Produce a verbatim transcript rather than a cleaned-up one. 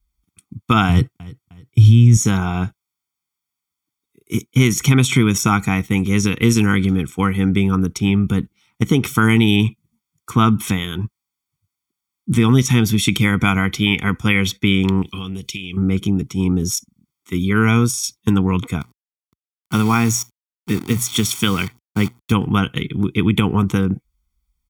but he's uh, his chemistry with Sokka, I think, is a, is an argument for him being on the team. But I think for any club fan, the only times we should care about our team, our players being on the team, making the team, is the Euros and the World Cup. Otherwise, it, it's just filler. Like, don't let it, we don't want the